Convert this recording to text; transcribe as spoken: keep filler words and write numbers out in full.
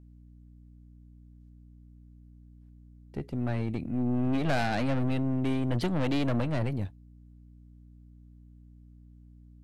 Thế thì mày định nghĩ là anh em mình nên đi, lần trước mày đi là mấy ngày đấy nhỉ?